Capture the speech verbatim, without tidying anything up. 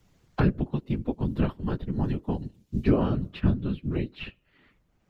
Al poco tiempo contrajo matrimonio con Joan Chandos Bridge.